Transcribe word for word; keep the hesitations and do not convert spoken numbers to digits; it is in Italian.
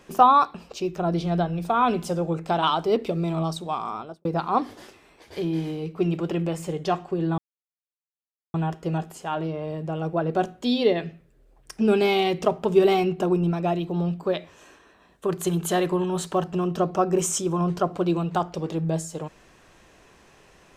fa, circa una decina d'anni fa, ho iniziato col karate, più o meno la sua, la sua età, e quindi potrebbe essere già quella un'arte marziale dalla quale partire. Non è troppo violenta, quindi magari comunque forse iniziare con uno sport non troppo aggressivo, non troppo di contatto potrebbe essere